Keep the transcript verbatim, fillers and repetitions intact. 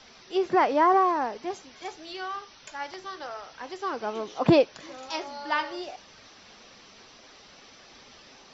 It's like ya lah, that's that's me lor. Like I just want a I just want a government okay as bluntly